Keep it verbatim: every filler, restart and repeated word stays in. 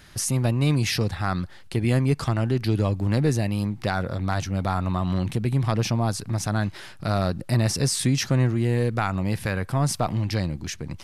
و نمیشد هم که بیایم یه کانال جداگونه بزنیم در مجموعه برنامه‌مون که بگیم حالا شما از مثلا ان اس اس سویچ کنین روی برنامه فرکانس و اونجا اینو گوش بدین.